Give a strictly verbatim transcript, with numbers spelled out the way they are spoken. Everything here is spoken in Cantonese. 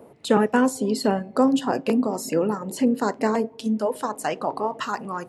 在巴士上，剛才經過小欖青發街，見到發仔哥哥拍外景